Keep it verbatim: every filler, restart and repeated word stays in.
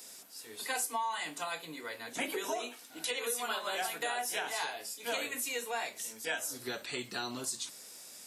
Seriously. Look how small I am talking to you right now. Do you really? You can't even see my legs like that? Yes. yes. You can't really. even see his legs. Yes. We've got paid downloads that you